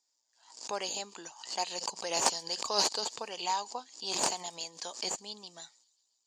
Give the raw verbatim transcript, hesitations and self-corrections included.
Por ejemplo, la recuperación de costos por el agua y el saneamiento es mínima.